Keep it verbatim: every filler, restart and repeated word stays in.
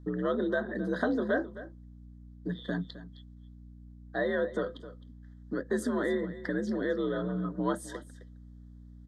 الراجل ده انت دخلته فعلا؟ ايوه انت. اسمه ايه؟ كان اسمه ايه الممثل؟